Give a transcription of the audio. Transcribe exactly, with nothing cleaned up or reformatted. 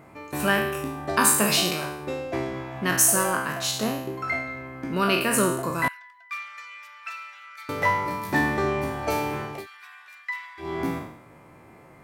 Flek a strašidla. Napsala a čte Monika Zoubková.